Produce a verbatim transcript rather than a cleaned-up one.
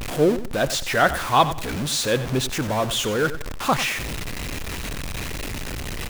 "Oh, that's Jack Hopkins," said Mister Bob Sawyer. "Hush!"